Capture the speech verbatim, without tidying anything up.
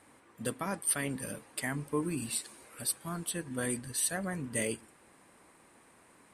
The Pathfinder Camporees are sponsored by the Seventh Day.